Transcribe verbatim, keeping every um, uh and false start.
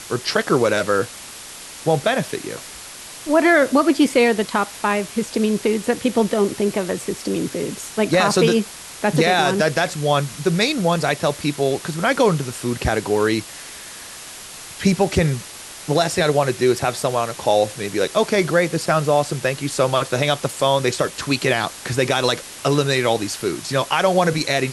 or trick or whatever won't benefit you. What are what would you say are the top five histamine foods that people don't think of as histamine foods? Like yeah, coffee? So the, that's a yeah, big one. That, that's one. The main ones I tell people, because when I go into the food category, people can, the last thing I'd want to do is have someone on a call with me and be like, okay, great, this sounds awesome, thank you so much. They hang up the phone, they start tweaking out because they got to like eliminate all these foods. You know, I don't want to be adding